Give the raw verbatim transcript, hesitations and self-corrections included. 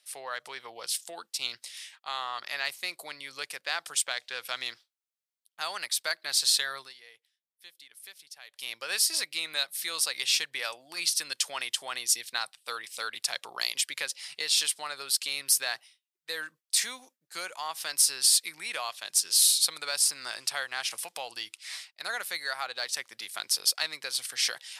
for, I believe it was fourteen. Um, and I think when you look at that perspective, I mean, I wouldn't expect necessarily a fifty to fifty type game, but this is a game that feels like it should be at least in the twenty twenties, if not the thirty thirty type of range, because it's just one of those games that they're two good offenses, elite offenses, some of the best in the entire National Football League, and they're going to figure out how to dissect the defenses. I think that's for sure.